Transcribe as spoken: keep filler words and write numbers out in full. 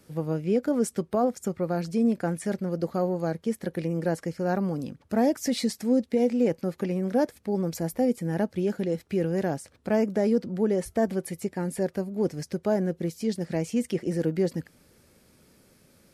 Вова-Века выступал в сопровождении концертного духового оркестра Калининградской филармонии. Проект существует пять лет, но в Калининград в полном составе тенора приехали в первый раз. Проект дает более ста двадцати концертов в год, выступая на престижных российских и зарубежных